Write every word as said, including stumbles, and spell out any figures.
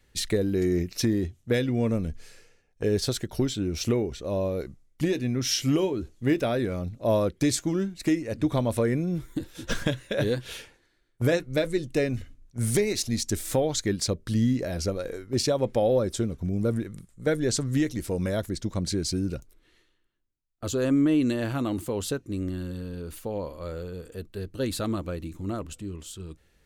skal øh, til valgurnerne, øh, så skal krydset jo slås, og bliver det nu slået ved dig, Jørgen, og det skulle ske, at du kommer for enden. Ja. hvad, hvad vil den væsentligste forskel så blive? Altså, hvis jeg var borger i Tønder Kommune, hvad vil, hvad vil jeg så virkelig få at mærke, hvis du kom til at sidde der? Altså, jeg mener, at jeg har nogle forudsætninger for et bredt samarbejde i kommunalbestyrelsen.